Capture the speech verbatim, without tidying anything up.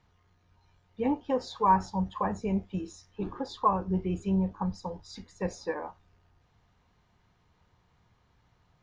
Bien qu'il soit son troisième fils, Hiकृswr le désigne comme son successeur.